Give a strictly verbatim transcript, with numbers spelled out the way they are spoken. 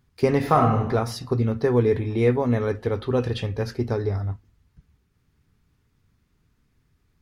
che ne fanno un classico di notevole rilievo nella letteratura trecentesca italiana.